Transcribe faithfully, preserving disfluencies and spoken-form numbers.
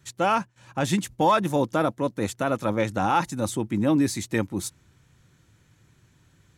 Está? A gente pode voltar a protestar através da arte, na sua opinião, nesses tempos